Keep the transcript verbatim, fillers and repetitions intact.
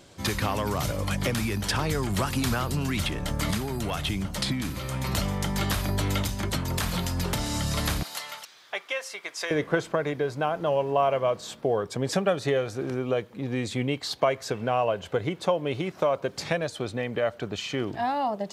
To Colorado and the entire Rocky Mountain region, you're watching two. I guess you could say that Chris Prenti does not know a lot about sports. I mean, sometimes he has like these unique spikes of knowledge, but he told me he thought that tennis was named after the shoe. Oh, the